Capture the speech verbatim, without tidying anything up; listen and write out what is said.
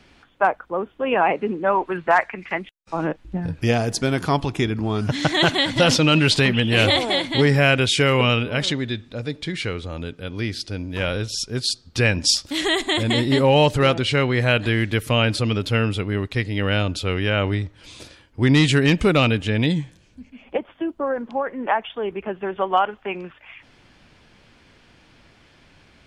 that closely. I didn't know it was that contentious on it. Yeah, yeah, it's been a complicated one. That's an understatement. Yeah, we had a show on. Actually, we did. I think two shows on it at least, and yeah, it's it's dense. And it, all throughout the show, we had to define some of the terms that we were kicking around. So yeah, we we need your input on it, Jenny. It's super important, actually, because there's a lot of things